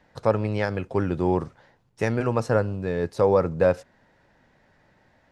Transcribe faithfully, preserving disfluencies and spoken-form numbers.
تختار مين يعمل كل دور، تعمله مثلا تصور ده